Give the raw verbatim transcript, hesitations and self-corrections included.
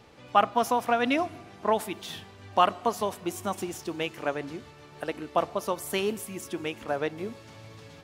Purpose of revenue, profit. Purpose of business is to make revenue. Like purpose of sales is to make revenue.